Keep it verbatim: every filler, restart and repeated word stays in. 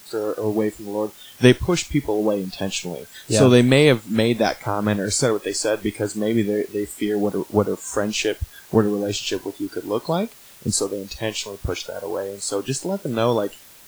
or, or away from the Lord, they push people away intentionally. Yeah. So they may have made that comment or said what they said because maybe they they fear what a, what a friendship, what a relationship with you could look like, and so they intentionally push that away. And so just let them know, like,